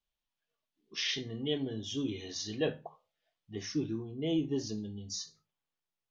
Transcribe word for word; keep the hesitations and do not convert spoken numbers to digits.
Uccen-nni amenzu yehzel akk, d acu d winna i d azmel-nsen.